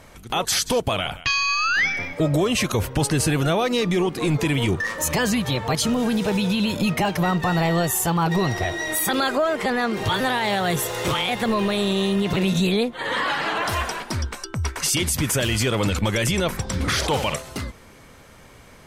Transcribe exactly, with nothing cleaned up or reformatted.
От штопора. У гонщиков после соревнования берут интервью. Скажите, почему вы не победили и как вам понравилась сама гонка? Сама гонка нам понравилась, поэтому мы не победили. Сеть специализированных магазинов «Штопор».